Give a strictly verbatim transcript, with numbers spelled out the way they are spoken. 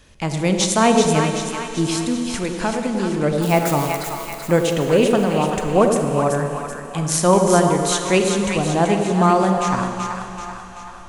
As Wrench sighted him, he stooped to recover the needler he had dropped, lurched away from the rock towards the water, and so blundered straight into another Umalan trout.